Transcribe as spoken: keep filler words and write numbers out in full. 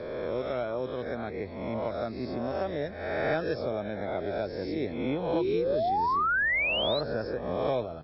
Otra, otro tema que es importantísimo también, que antes solamente en Capital se hacía, y un poquito en Chilecito. Ahora se hace en toda la